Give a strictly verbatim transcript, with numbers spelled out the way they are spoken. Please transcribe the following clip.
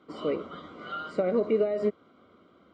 So I hope you guys